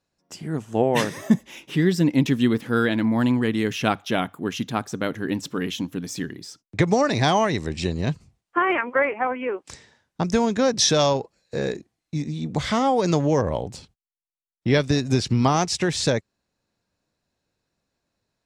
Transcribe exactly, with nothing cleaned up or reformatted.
Dear Lord. Here's an interview with her and a morning radio shock jock where she talks about her inspiration for the series. Good morning. How are you, Virginia? Hi, I'm great. How are you? I'm doing good. So uh, you, you, how in the world you have the, this monster sex